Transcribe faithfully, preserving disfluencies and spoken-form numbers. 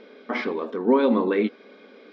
Marshal of the Royal Malaysian